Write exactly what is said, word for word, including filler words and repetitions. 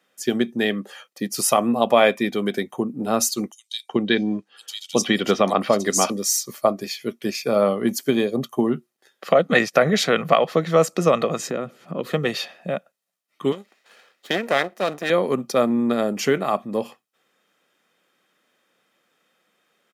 hier mitnehmen, die Zusammenarbeit, die du mit den Kunden hast und Kundinnen und wie du das am Anfang gemacht hast. Das fand ich wirklich äh, inspirierend, cool. Freut mich, Dankeschön. War auch wirklich was Besonderes, ja, auch für mich. Ja. Cool. Vielen Dank an dir und dann äh, einen schönen Abend noch.